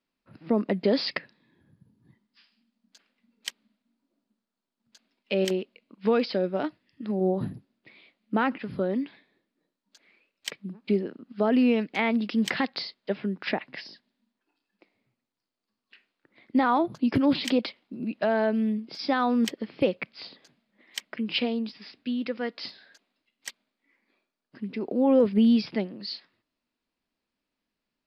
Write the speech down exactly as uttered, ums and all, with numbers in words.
from a disk, a voiceover or microphone, you can do the volume, and you can cut different tracks. Now you can also get um, sound effects. You can change the speed of it. You can do all of these things.